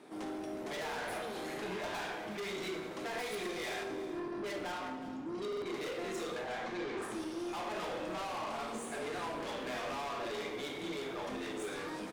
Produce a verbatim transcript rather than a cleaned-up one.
ไม่ได้ครับคือจริงๆถ้าให้ยืนเนี่ยเคล็ดลับที่เด็ดที่สุดนะครับคือเอาขนมล่อครับอันนี้ต้องขนมแนวล่อเลยอย่างนี้ที่มีขนมในมือ